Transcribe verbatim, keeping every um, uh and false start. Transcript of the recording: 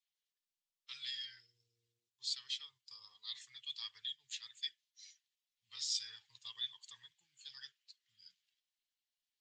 قال لي بص يا باشا، انت انا عارف ان انتوا تعبانين ومش عارف ايه، بس احنا تعبانين اكتر منكم، وفي حاجات